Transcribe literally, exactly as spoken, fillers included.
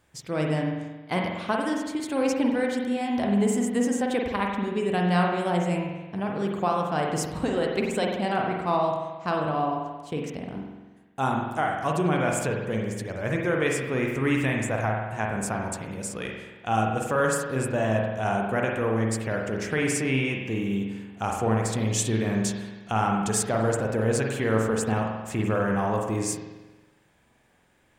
destroy them. And how do those two stories converge at the end? I mean, this is this is such a packed movie that I'm now realizing I'm not really qualified to spoil it because I cannot recall how it all shakes down. Um, all right, I'll do my best to bring these together. I think there are basically three things that ha- happen simultaneously. Uh, the first is that uh, Greta Gerwig's character Tracy, the uh, foreign exchange student, um, discovers that there is a cure for snout fever in all of these